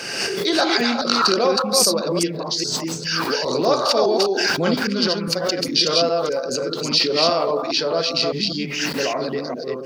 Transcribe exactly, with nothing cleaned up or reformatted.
الى حين اختراق مستوى امير نصر واغلاق فوق. وهنيك بنرجع بنفكر باشارات اذا بدكم شرار او باشارات ايجابيه للعمليه